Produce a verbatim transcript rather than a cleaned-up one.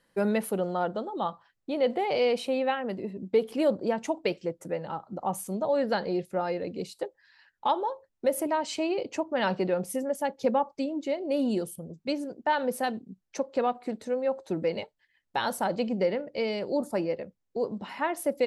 gömme fırınlardan ama yine de şeyi vermedi. Bekliyor, ya çok bekletti beni aslında. O yüzden Airfryer'a geçtim. Ama mesela şeyi çok merak ediyorum. Siz mesela kebap deyince ne yiyorsunuz? Biz ben mesela çok kebap kültürüm yoktur benim. Ben sadece giderim e, Urfa yerim. Her sefer